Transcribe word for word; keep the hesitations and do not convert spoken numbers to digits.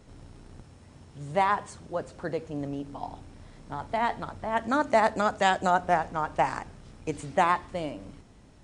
That's what's predicting the meatball. Not that, not that, not that, not that, not that, not that. It's that thing.